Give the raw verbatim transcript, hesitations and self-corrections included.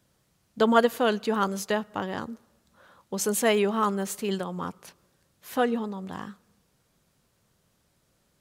De hade följt Johannes döparen. Och sen säger Johannes till dem att följ honom där.